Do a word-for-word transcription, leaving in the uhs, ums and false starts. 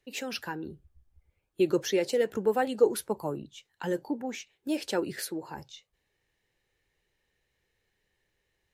i książkami. Jego przyjaciele próbowali go uspokoić, ale Kubuś nie chciał ich słuchać.